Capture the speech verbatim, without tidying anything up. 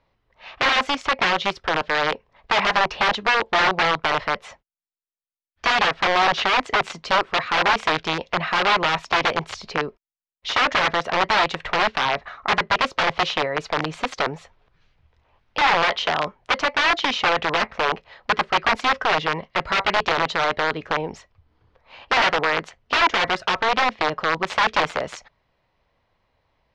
And as these technologies proliferate, they're having tangible, real-world benefits. Data from the Insurance Institute for Highway Safety and Highway Loss Data Institute show drivers under the age of twenty-five are the biggest beneficiaries from these systems. In a nutshell, the technologies show a direct link with the frequency of collision and property damage liability claims. In other words, even drivers operating a vehicle with safety assist